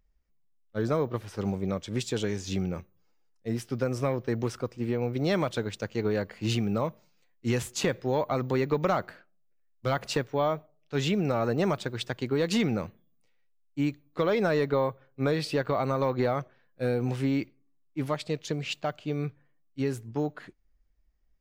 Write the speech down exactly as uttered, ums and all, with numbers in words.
No i znowu profesor mówi, no oczywiście, że jest zimno. I student znowu tutaj błyskotliwie mówi, nie ma czegoś takiego jak zimno, jest ciepło albo jego brak. Brak ciepła to zimno, ale nie ma czegoś takiego jak zimno. I kolejna jego myśl jako analogia yy, mówi, i właśnie czymś takim jest Bóg